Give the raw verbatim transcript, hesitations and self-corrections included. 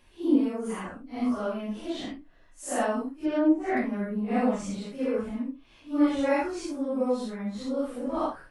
He knew it was Adam and Chloe in the kitchen, so, feeling certain there would be no one to interfere with him, he went directly to the little girl's room to look for the book.